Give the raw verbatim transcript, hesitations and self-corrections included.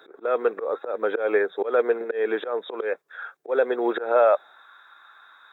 لا من رؤساء مجالس ولا من لجان صلح ولا من وجهاء